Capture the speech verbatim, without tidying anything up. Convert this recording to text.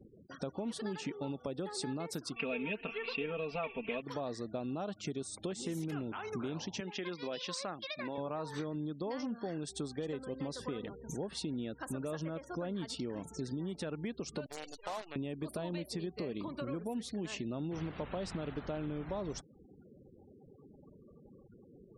В таком случае он упадет в семнадцати километрах к северо-западу от базы Даннар через сто семь минут, меньше, чем через два часа. Но разве он не должен полностью сгореть в атмосфере? Вовсе нет. Мы должны отклонить его, изменить орбиту, чтобы он упал на необитаемой территории. В любом случае, нам нужно попасть на орбитальную базу,